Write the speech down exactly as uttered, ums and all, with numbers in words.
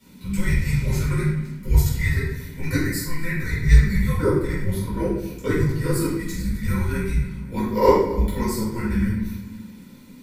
जो ये तीन पोस्ट मैंने पोस्ट किए थे उनका एक्सप्लेनेटरी वीडियो पे आपके लिए पोस्ट कर रहा हूँ। आई होप कि यहाँ से आपकी चीजें क्लियर हो जाएगी। और आप थोड़ा सा पढ़ने में